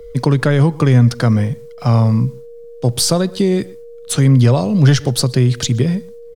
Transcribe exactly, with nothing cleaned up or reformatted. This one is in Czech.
několika jeho klientkami. Um, popsali ti, co jim dělal? Můžeš popsat jejich příběhy?